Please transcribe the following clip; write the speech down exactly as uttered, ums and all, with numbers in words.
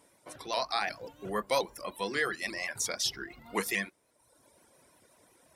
Claw Isle were both of Valyrian ancestry. Within